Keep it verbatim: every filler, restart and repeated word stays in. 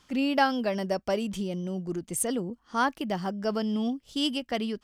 ಕ್ರೀಡಾಂಗಣದ ಪರಿಧಿಯನ್ನು ಗುರುತಿಸಲು ಹಾಕಿದ ಹಗ್ಗವನ್ನೂ ಹೀಗೆ ಕರೆಯುತ್ತಾರೆ.